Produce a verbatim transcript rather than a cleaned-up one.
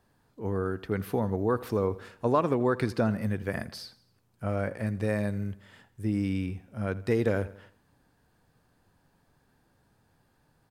or to inform a workflow, a lot of the work is done in advance. Uh, and then the uh, data